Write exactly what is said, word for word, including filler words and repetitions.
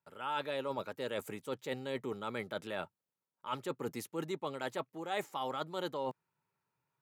राग आयलो म्हाका त्या रॅफ्रीचो चेन्नय टुर्नामेंटांतल्या. आमच्या प्रतिस्पर्धी पंगडाच्या पुराय फावराद मरे तो.